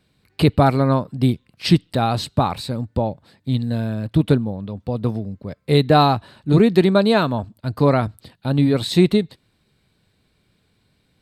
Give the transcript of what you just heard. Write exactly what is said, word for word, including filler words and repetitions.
che parlano di città sparse un po' in uh, tutto il mondo, un po' dovunque. E da Lou Reed rimaniamo ancora a New York City.